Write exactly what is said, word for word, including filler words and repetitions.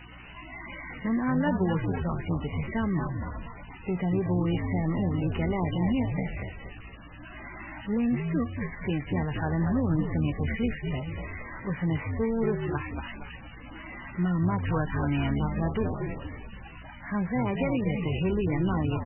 Men alla bor såklart inte tillsammans, utan vi bor i fem olika lägenheter. Längst upp finns i alla fall en hund som är på flyfter och som är stor och svart. Mamma tror att han är en labrador. Hans ägare heter Helena i